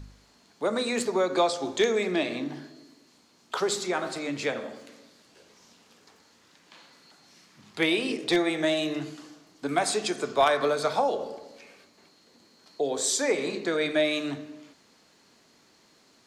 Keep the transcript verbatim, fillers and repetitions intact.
When we use the word gospel, do we mean Christianity in general? B, do we mean the message of the Bible as a whole? Or C, do we mean